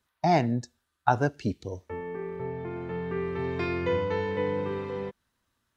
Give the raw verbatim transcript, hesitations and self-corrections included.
and other people.